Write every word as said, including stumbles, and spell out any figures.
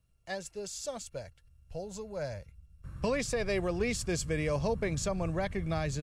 as the suspect pulls away. Police say they released this video hoping someone recognizes